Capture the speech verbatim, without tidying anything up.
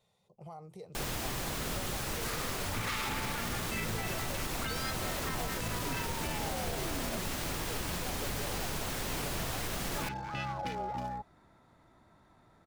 hoàn thiện